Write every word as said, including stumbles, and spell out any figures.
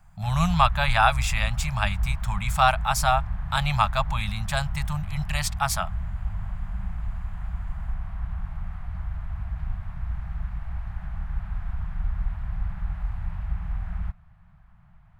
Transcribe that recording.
म्हणून म्हाका ह्या विशयांची म्हायती थोडीफार आसा आनी म्हाका पयलींच्यान तेतून इंट्रस्ट आसा.